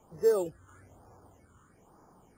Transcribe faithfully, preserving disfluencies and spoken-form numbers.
Deu.